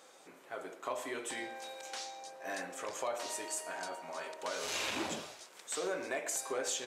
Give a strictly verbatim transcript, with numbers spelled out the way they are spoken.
have a coffee or two, and from five to six I have my biology teacher. So the next question